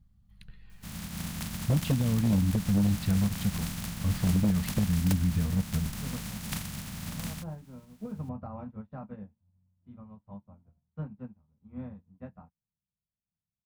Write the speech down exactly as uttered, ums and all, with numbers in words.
Hortxe da hori independentzia lortzeko, oso alde ostera ibilbide horretan. 为什么打完球下背地方都超酸的？这很正常的，因为你在打